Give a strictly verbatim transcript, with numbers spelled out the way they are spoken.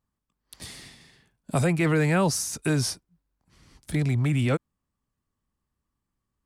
I think everything else is fairly mediocre.